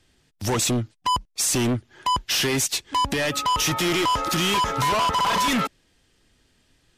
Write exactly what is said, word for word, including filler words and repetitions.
восемь, семь, шесть, пять, четыре, три, два, один.